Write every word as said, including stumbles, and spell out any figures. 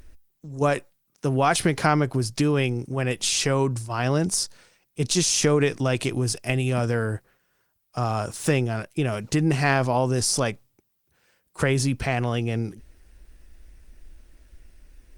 what the Watchmen comic was doing when it showed violence, it just showed it like it was any other uh, thing on it. You know, it didn't have all this like crazy paneling and